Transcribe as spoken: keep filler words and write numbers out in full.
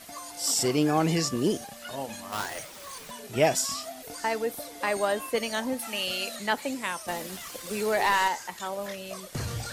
sitting on his knee. Oh my. Yes. I was I was sitting on his knee. Nothing happened. We were at a Halloween